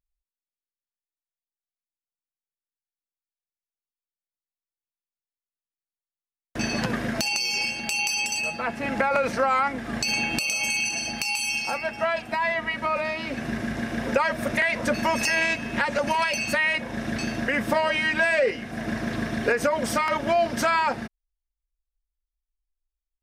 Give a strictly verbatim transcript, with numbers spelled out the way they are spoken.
The batting bell has rung. Have a great day, everybody. Don't forget to book in at the White Tent before you leave. There's also water